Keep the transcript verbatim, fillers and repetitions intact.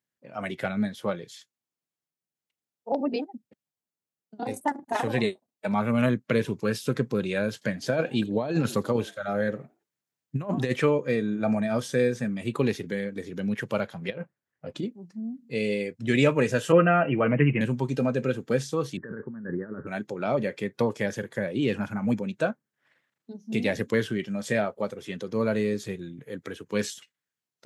americanas mensuales. Oh, muy bien. No es tan caro. Eso sería más o menos el presupuesto que podrías pensar. Igual nos toca buscar a ver. No, de hecho, el- la moneda a ustedes en México les sirve, les sirve mucho para cambiar aquí. Ujú. Eh, yo iría por esa zona. Igualmente, si tienes un poquito más de presupuesto, sí te recomendaría la zona del Poblado, ya que todo queda cerca de ahí. Es una zona muy bonita, que ya Ujú. se puede subir, no sé, a cuatrocientos dólares el, el presupuesto.